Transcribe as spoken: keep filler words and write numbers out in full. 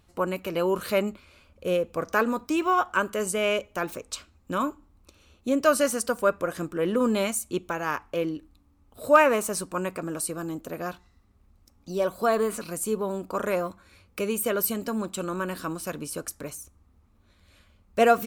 pone que le urgen eh, por tal motivo antes de tal fecha, ¿no? Y entonces esto fue, por ejemplo, el lunes y para el jueves se supone que me los iban a entregar. Y el jueves recibo un correo que dice, lo siento mucho, no manejamos servicio express. Pero